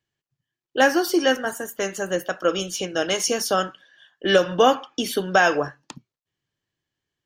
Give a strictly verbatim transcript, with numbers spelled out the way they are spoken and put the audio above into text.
Las dos islas más extensas de esta provincia indonesia son Lombok y Sumbawa.